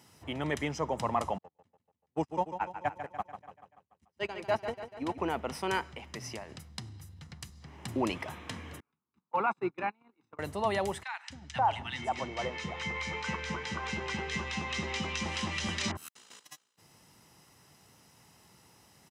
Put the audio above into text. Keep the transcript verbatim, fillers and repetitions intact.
y no me pienso conformar con poco. Busco a la clase. Estoy conectaste y busco una persona especial, única. Hola, soy Craniel y sobre todo voy a buscar la polivalencia. La polivalencia.